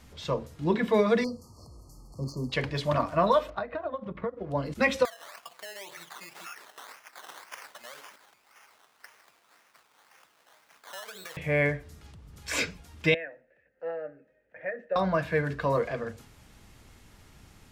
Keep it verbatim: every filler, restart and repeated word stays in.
So looking for a hoodie? Let's see, check this one out. And I love, I kind of love the purple one. Next up. Hair. Damn. Um, hands down my favorite color ever.